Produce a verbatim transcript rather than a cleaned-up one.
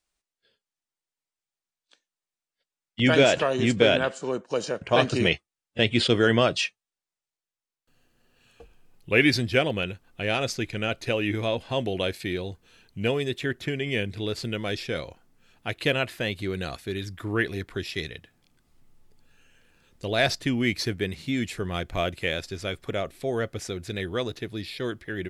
You Thanks, bet. Guy. It's you been bet. An absolute pleasure. Talk Thank with you. me. Thank you so very much. Ladies and gentlemen, I honestly cannot tell you how humbled I feel knowing that you're tuning in to listen to my show. I cannot thank you enough. It is greatly appreciated. The last two weeks have been huge for my podcast as I've put out four episodes in a relatively short period of